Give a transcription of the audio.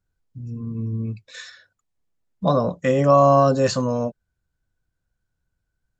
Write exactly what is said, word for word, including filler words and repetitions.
うーん。まあ、あの、映画でその、